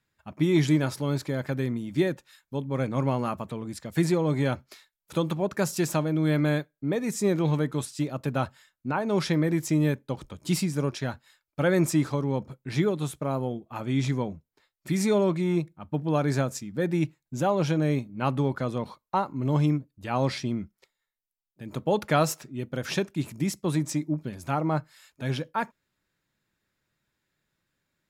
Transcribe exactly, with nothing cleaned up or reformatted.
a PhD na Slovenskej akadémii vied v odbore normálna a patologická fyziológia. V tomto podcaste sa venujeme medicíne dlhovekosti a teda najnovšej medicíne tohto tisícročia, prevencii chorôb, životosprávou a výživou, fyziológii a popularizácii vedy založenej na dôkazoch a mnohým ďalším. Tento podcast je pre všetkých k dispozícii úplne zdarma, takže ak